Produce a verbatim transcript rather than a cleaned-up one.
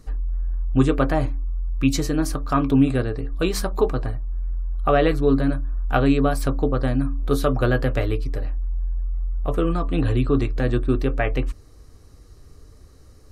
मुझे पता है पीछे से ना सब काम तुम ही कर रहे थे और ये सबको पता है। अब एलेक्स बोलता है ना, अगर ये बात सबको पता है ना तो सब गलत है पहले की तरह। और फिर उन्हें अपनी घड़ी को देखता है जो कि होती है पैटेक